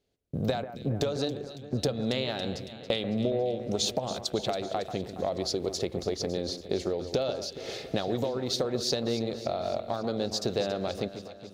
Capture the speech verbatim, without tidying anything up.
that doesn't demand a moral response, which I, I think obviously what's taking place in is, Israel does. Now, we've already started sending uh, armaments to them. I think